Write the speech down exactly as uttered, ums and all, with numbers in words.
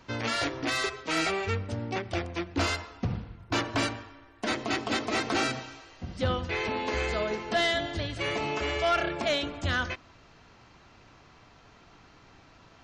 Yo soy feliz porque en